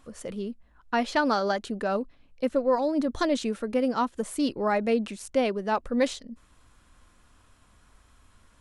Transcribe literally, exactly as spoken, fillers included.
said he. "I shall not let you go, if it were only to punish you for getting off the seat where I bade you stay without permission."